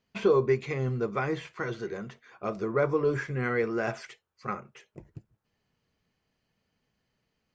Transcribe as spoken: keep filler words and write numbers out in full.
He also became the vice president of the Revolutionary Left Front.